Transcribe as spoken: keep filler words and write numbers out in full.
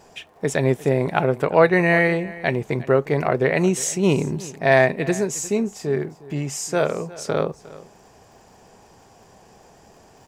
Is anything out of the ordinary? Anything broken? Are there any seams? And it doesn't seem to be so. So